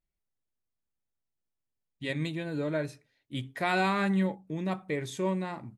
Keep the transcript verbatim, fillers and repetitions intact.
diez millones de dólares. Y cada año una persona